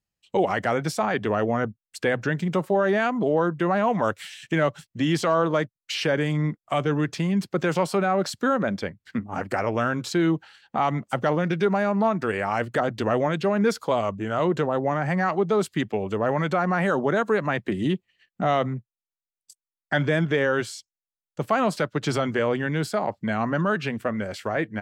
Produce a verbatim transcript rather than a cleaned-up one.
oh, I got to decide, do I want to stay up drinking till four a.m. or do my homework? You know, these are like shedding other routines, but there's also now experimenting. I've got to learn to, um, I've got to learn to do my own laundry. I've got, do I want to join this club? You know, do I want to hang out with those people? Do I want to dye my hair? Whatever it might be. Um, and then there's the final step, which is unveiling your new self. Now I'm emerging from this, right? Now